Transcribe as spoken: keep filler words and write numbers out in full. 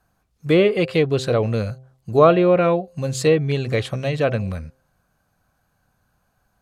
बे एखे बोसोरावनो ग्वालियरआव मोनसे मिल गायसननाय जादोंमोन।